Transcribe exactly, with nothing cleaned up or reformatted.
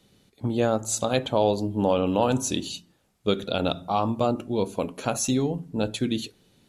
Im Jahr zweitausendneunundneunzig wirkt eine Armbanduhr von Casio natürlich